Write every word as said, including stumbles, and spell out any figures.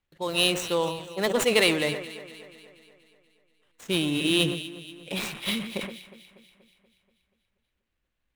con eso. Una cosa increíble. Sí.